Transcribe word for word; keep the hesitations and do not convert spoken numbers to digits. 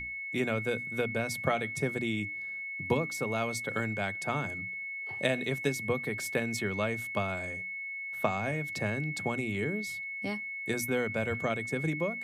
You know, the, the best productivity books allow us to earn back time. And if this book extends your life by five, ten, twenty years, yeah. is there a better productivity book?